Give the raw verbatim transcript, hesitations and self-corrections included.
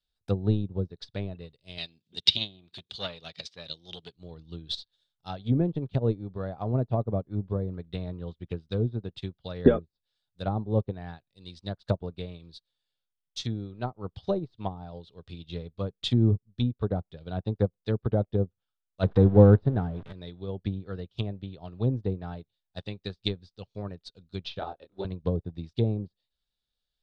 the lead was expanded and the team could play, like I said, a little bit more loose. Uh, you mentioned Kelly Oubre. I want to talk about Oubre and McDaniels because those are the two players yep. that I'm looking at in these next couple of games to not replace Miles or P J, but to be productive. And I think that they're productive like they were tonight, and they will be, or they can be on Wednesday night. I think this gives the Hornets a good shot at winning both of these games.